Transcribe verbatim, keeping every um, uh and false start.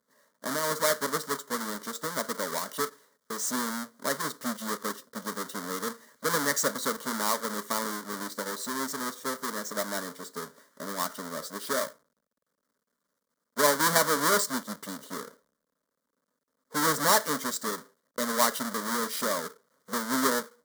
And I was like, well, this looks pretty interesting. I think I'll watch it. It seemed like it was P G or P G thirteen rated. Then the next episode came out when they finally released the whole series, and it was filthy, and I said, I'm not interested in watching the rest of the show. Well, we have a real sneaky Pete here, who is not interested in watching the real show, the real